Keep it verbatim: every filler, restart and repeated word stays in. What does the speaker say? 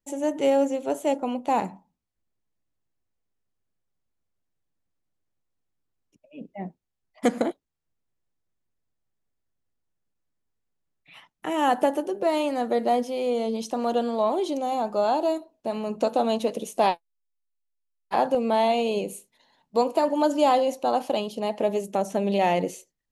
Graças a Deus. E você, como tá? Eita. Ah, tá tudo bem. Na verdade, a gente tá morando longe, né, agora. Estamos totalmente em outro estado, mas bom que tem algumas viagens pela frente, né, para visitar os familiares.